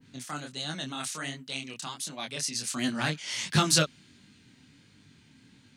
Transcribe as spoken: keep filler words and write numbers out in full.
in front of them, and my friend Daniel Thompson, well, I guess he's a friend, right, comes up